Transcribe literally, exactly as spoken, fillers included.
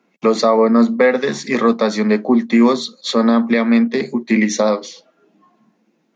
Los abonos verdes y rotación de cultivos son ampliamente utilizados.